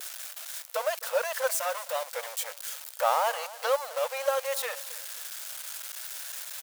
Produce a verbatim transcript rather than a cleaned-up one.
તમે ખરેખર સારું કામ કર્યું છે. કાર એકદમ નવી લાગે છે.